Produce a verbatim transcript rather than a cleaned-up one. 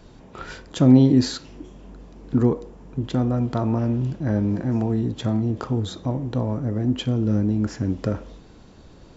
Changi East Road, Jalan Taman and M O E Changi Coast Outdoor Adventure Learning Centre.